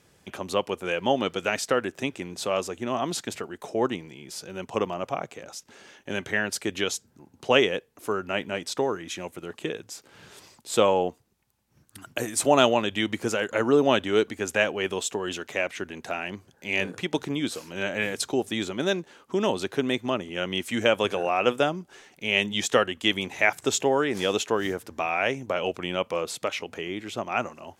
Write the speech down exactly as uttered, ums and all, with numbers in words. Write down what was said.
comes up with at that moment. But then I started thinking, so I was like, you know, I'm just going to start recording these and then put them on a podcast. And then parents could just play it for night-night stories, you know, for their kids. So it's one I want to do because I, I really want to do it because that way those stories are captured in time and yeah. people can use them. And, and it's cool if they use them. And then who knows, it could make money. I mean, if you have like a lot of them and you started giving half the story and the other story you have to buy by opening up a special page or something, I don't know.